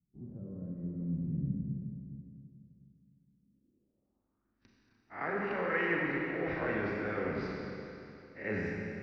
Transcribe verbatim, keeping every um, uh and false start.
I don't know, man. We offer yourselves as